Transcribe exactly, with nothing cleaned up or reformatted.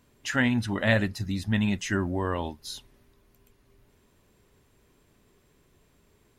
Trains were added to these miniature worlds.